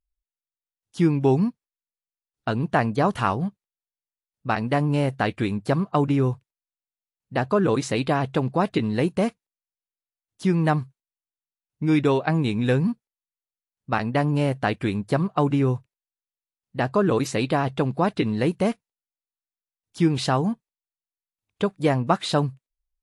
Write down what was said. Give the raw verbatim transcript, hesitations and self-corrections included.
Chương bốn. Ẩn tàng giáo thảo. Bạn đang nghe tại truyện chấm audio. Đã có lỗi xảy ra trong quá trình lấy test. Chương năm. Người đồ ăn nghiện lớn. Bạn đang nghe tại truyện chấm audio. Đã có lỗi xảy ra trong quá trình lấy test. Chương sáu. Tróc giang bắt sông.